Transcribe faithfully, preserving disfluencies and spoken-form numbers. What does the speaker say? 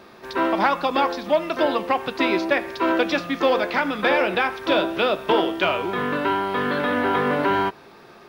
of how Karl Marx's wonderful and property is theft, that just before the Camembert and after the Bordeaux,